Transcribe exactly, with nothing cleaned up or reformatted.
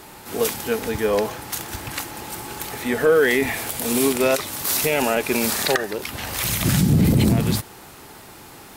let it gently go. If you hurry and move that camera, I can hold it. I just